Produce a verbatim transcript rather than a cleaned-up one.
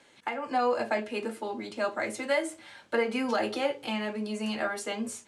I don't know if I'd pay the full retail price for this, but I do like it and I've been using it ever since.